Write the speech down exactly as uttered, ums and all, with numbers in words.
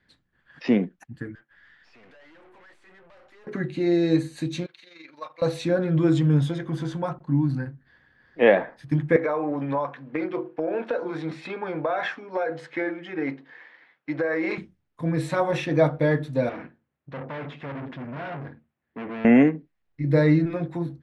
Sim. Entendeu? Daí eu comecei a me bater porque você tinha que. O Laplaciano em duas dimensões é como se fosse uma cruz, né? É. Você tem que pegar o nó bem do ponta, os em cima, o embaixo, o lado esquerdo e o direito. E daí começava a chegar perto da, da parte que era inclinada, Uhum. e daí não,